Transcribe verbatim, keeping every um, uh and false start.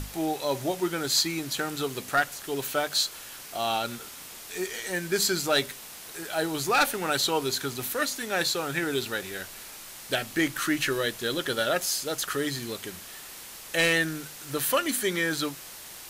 of what we're going to see in terms of the practical effects. Uh, and this is like, I was laughing when I saw this because the first thing I saw, and here it is right here, that big creature right there. Look at that. That's that's crazy looking. And the funny thing is,